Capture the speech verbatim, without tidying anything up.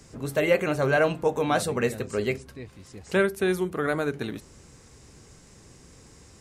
Gustaría que nos hablara un poco más sobre este proyecto. Claro, este es un programa de televisión